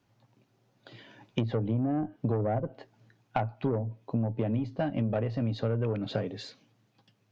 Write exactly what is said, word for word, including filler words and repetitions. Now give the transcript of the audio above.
Isolina Gobart actuó como pianista en varias emisoras de Buenos Aires.